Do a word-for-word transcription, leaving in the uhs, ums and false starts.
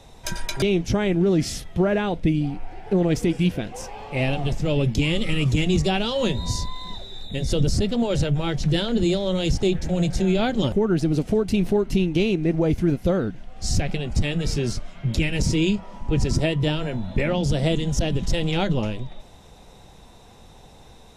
Game try and really spread out the Illinois State defense. Adam to throw again, and again he's got Owens. And so the Sycamores have marched down to the Illinois State twenty-two yard line. Quarters, it was a fourteen fourteen game midway through the third. Second and ten, this is Genesee, puts his head down and barrels ahead inside the ten yard line.